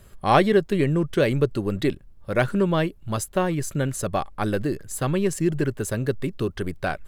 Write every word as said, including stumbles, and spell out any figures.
ஆயிரத்து எண்ணூற்று ஐம்பத்து ஒன்றில் ரஹ்னுமாய் மஸ்தாயிஸ்னன் சபா அல்லது சமய சீர்திருத்த சங்கத்தைத் தோற்றுவித்தார்.